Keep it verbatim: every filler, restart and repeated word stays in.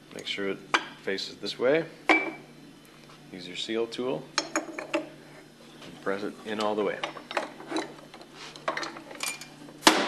Make sure it faces this way. Use your seal tool and press it in all the way.